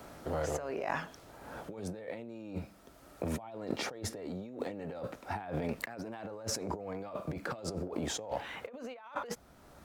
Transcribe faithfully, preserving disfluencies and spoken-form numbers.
Right. So yeah. Was there any violent traits that you ended up having as an adolescent growing up because of what you saw? It was the opposite.